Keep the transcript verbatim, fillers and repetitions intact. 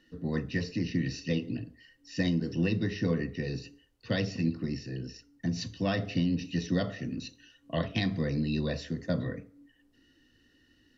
The board just issued a statement saying that labor shortages, price increases, and supply chain disruptions are hampering the U S recovery.